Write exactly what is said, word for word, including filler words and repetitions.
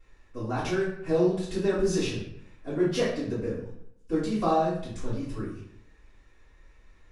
The latter held to their position and rejected the bill, thirty-five to twenty-three.